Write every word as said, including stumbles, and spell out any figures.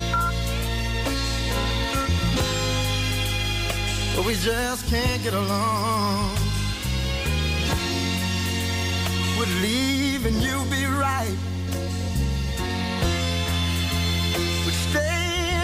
but we just can't get along. Would leaving you be right?